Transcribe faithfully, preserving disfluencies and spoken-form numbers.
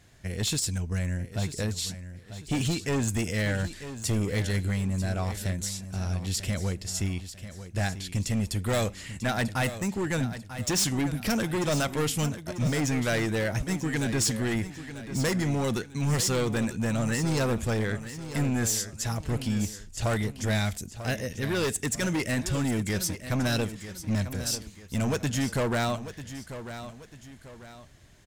It's just a no-brainer. It's like it's, no-brainer. It's he he is the heir is to the A J Green in that offense. Uh, just can't wait to see that continue to grow. Now, I, I think we're going to disagree. We kind of agreed on that first one. Amazing value there. I think we're going to disagree, maybe more the, more so than than on any other player in this top rookie target draft. I, it really it's it's going to be Antonio Gibson coming out of Memphis. You know, what the JUCO route.